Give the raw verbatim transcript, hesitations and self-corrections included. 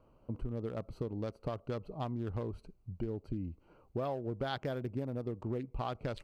Welcome to another episode of Let's Talk Dubs. I'm your host, Bill T. Well, we're back at it again. Another great podcast